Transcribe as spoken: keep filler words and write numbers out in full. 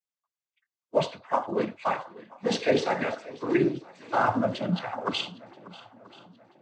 What's the proper way to fight? In this case, I got to take the reading. I'm not